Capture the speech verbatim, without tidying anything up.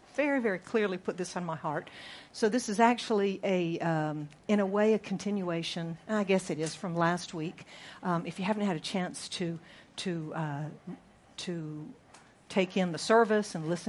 very, very clearly put this on my heart. So this is actually, a, um, in a way, a continuation, I guess it is, from last week. Um, if you haven't had a chance to to uh, to take in the service and listen